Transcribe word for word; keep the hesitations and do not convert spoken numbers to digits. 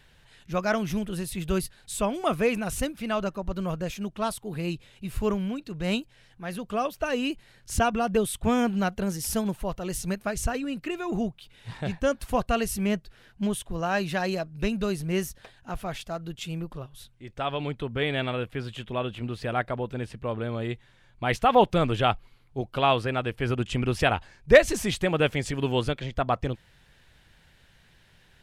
Jogaram juntos esses dois só uma vez na semifinal da Copa do Nordeste, no Clássico Rei, e foram muito bem. Mas o Klaus tá aí, sabe lá Deus quando, na transição, no fortalecimento, vai sair o incrível Hulk. De tanto fortalecimento muscular, e já ia bem dois meses afastado do time, o Klaus. E tava muito bem, né, na defesa titular do time do Ceará, acabou tendo esse problema aí. Mas tá voltando já o Klaus aí na defesa do time do Ceará. Desse sistema defensivo do Vozão que a gente tá batendo...